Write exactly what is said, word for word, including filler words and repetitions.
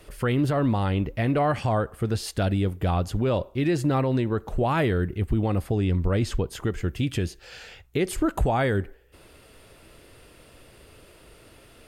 frames our mind and our heart for the study of God's will. It is not only required if we want to fully embrace what Scripture teaches, it's required